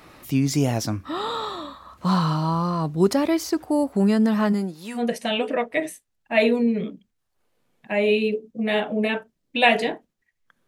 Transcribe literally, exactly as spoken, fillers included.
Enthusiasm. 아, 모자를 쓰고 공연을 하는 이유. ¿Dónde están los Roques? Hay un, hay una, una playa